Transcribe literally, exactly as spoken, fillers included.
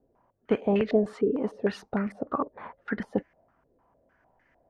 The agency is responsible for the